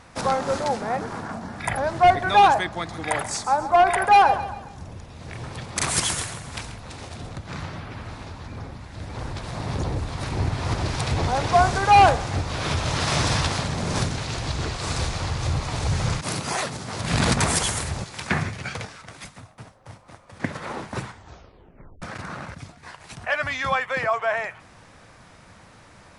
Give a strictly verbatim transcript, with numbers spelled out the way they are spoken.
I'm going to do, man? I'm going Ignore to die. Ignore point towards. I'm going to die. I'm going to die. Enemy U A V overhead.